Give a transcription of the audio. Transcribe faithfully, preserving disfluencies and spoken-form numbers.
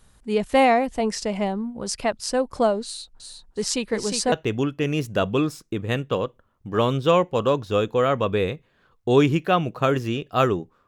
The affair, thanks to him, was kept so close. The secret was so... table tennis doubles ইভেণ্টত ব্ৰঞ্জৰ পদক জয় কৰাৰ বাবে ঐহিকা মুখাৰ্জী আৰু